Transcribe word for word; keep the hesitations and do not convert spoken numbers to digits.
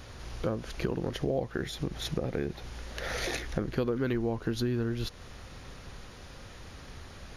I've killed a bunch of walkers, that's about it. I haven't killed that many walkers either, just